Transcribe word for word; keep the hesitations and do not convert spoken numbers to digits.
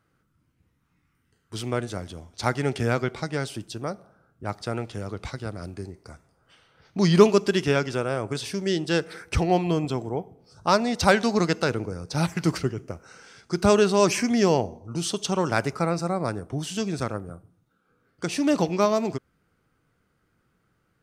무슨 말인지 알죠? 자기는 계약을 파기할 수 있지만 약자는 계약을 파기하면 안 되니까. 뭐 이런 것들이 계약이잖아요. 그래서 휴미 이제 경험론적으로 아니 잘도 그러겠다 이런 거예요. 잘도 그러겠다. 그렇다고 해서 휴미요 루소처럼 라디칼한 사람 아니야. 보수적인 사람이야. 그러니까 휴메 건강하면